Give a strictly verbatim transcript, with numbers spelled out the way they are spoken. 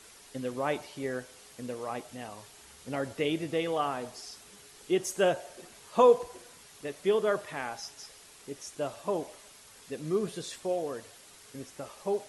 in the right here, in the right now, in our day-to-day lives. It's the hope that filled our past. It's the hope that moves us forward. And it's the hope